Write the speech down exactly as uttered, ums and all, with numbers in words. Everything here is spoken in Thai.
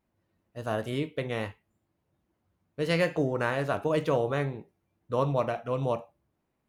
ไอ้สัตว์ทีนี้เป็นไงไม่ใช่แค่กูนะไอ้สัตว์พวกไอ้โจแม่งโดนหมดอะโดนหมด